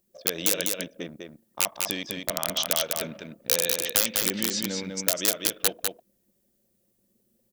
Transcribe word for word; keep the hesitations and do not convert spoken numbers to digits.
jetzt mit dem Abzügen veranstalten. Äh, ich denke, wir müssen uns da wirklich